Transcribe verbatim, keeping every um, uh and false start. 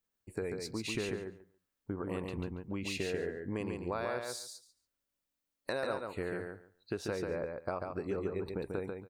things. We shared, we were intimate. We shared many laughs. And I don't care to say that, out the, you know, the intimate thing.